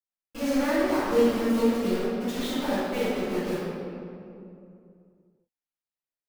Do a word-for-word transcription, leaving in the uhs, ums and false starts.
天安法规分公平，这是反对的规定。